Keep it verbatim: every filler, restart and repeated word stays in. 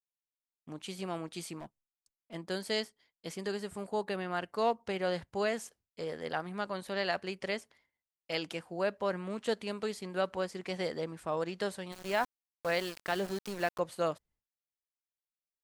muchísimo, muchísimo. Entonces, eh, siento que ese fue un juego que me marcó, pero después eh, de la misma consola de la Play tres, el que jugué por mucho tiempo y sin duda puedo decir que es de, de mis favoritos hoy en día, fue el Call of Duty Black Ops dos.